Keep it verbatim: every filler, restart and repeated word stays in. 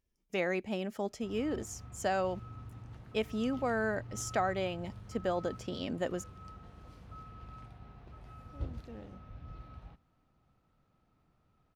very painful to use. So if you were starting to build a team that was